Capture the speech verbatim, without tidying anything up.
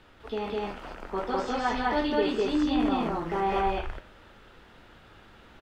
今年は一人で新年を迎え